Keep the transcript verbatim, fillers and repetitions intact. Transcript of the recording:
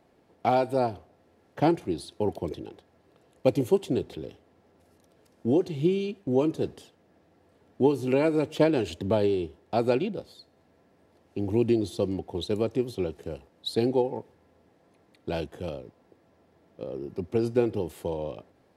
other countries or continent. But unfortunately, what he wanted was rather challenged by other leaders, including some conservatives like uh, Senghor, like uh, uh, the president of uh,